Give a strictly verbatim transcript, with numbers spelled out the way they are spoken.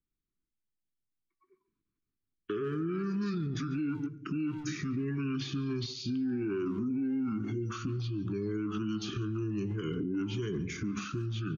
哎，那你这个给我提供这个新的思路了。如果我以后申请到了这个签证的话，我想去申请